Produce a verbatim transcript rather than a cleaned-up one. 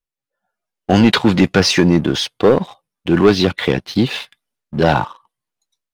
On y trouve des passionnés de sport, de loisirs créatifs, d'art.